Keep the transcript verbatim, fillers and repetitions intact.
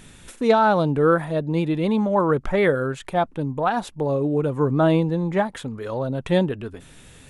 If the Islander had needed any more repairs, Captain Blastblow would have remained in Jacksonville and attended to them.